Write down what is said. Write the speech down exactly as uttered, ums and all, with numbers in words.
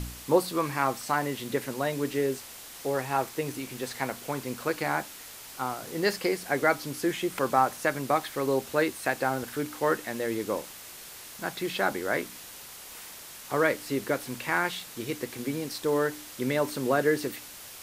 Most of them have signage in different languages or have things that you can just kind of point and click at. Uh, in this case, I grabbed some sushi for about seven bucks for a little plate, sat down in the food court, and there you go. Not too shabby, right? Alright, so you've got some cash, you hit the convenience store, you mailed some letters if